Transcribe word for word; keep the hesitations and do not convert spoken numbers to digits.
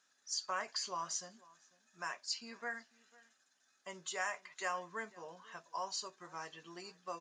Spike Slawson, Max Huber, and Jack Dalrymple have also provided lead vocals.